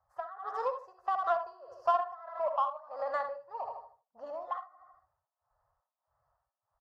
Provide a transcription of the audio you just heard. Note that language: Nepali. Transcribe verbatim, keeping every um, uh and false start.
सार्वजनिक शिक्षाप्रति सरकारको अवहेलना देख्नु घिनलाग्दो